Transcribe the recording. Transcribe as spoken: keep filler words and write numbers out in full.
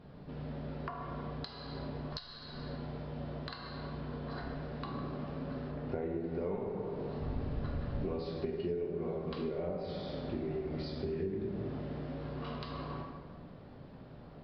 Aí então, nosso pequeno bloco de aço, que vem no espelho.